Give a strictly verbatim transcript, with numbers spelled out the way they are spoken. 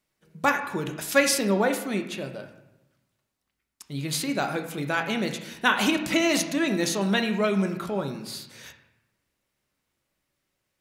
backward, facing away from each other. And you can see that, hopefully, that image. Now, he appears doing this on many Roman coins.